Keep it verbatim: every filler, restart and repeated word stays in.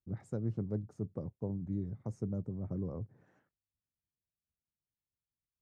حسابي في البنك ست ارقام دي حاسس انها تبقى حلوه قوي.